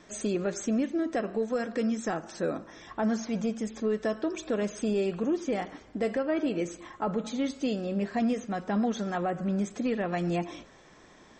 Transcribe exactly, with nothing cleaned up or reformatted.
России во Всемирную торговую организацию. Оно свидетельствует о том, что Россия и Грузия договорились об учреждении механизма таможенного администрирования